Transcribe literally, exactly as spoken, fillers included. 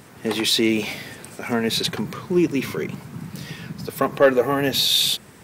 As you see, the harness is completely free. The front part of the harness